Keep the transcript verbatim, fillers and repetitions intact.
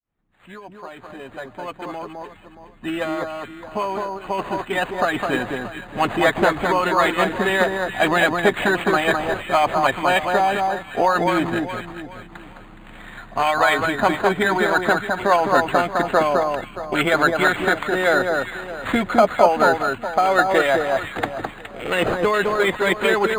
fuel prices. I pull up the most, the uh, close, closest gas prices. Once the X M's loaded right into there, I ran a picture for my uh, for my flash drive or music. All right, as we come through here, we have our temperature controls, our trunk control. We have our gear shifts there, two cup holders, power jack, nice storage space right there.